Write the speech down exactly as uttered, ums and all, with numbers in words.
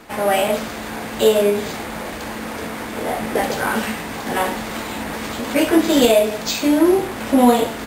Microwave is, that, that's wrong. Hold on. The frequency is two point